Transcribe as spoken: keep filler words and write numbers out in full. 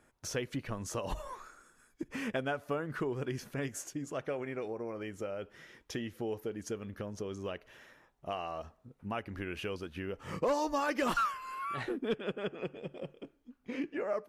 safety console. And that phone call that he's makes, he's like, oh, we need to order one of these uh, T four thirty-seven consoles. He's like, uh, my computer shows that you, oh my god, you're our